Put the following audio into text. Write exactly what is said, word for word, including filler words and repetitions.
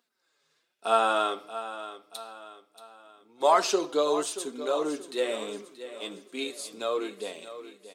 Um, um, um, Marshall goes Marshall to goes Notre Dame, Dame and beats Notre Dame.